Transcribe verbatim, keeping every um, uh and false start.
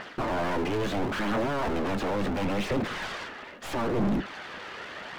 uh, views on travel. I mean, that's always a big issue. So